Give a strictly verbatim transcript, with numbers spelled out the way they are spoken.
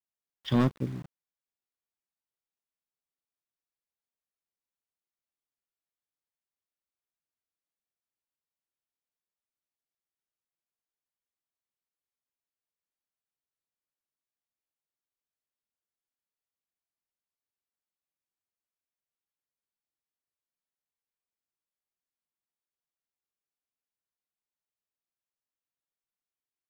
Çanakkale.